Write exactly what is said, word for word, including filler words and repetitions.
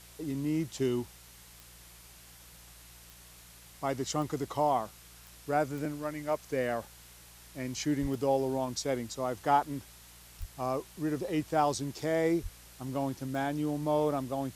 You need to by the trunk of the car rather than running up there and shooting with all the wrong settings. So I've gotten uh, rid of eight thousand K. I'm going to manual mode. I'm going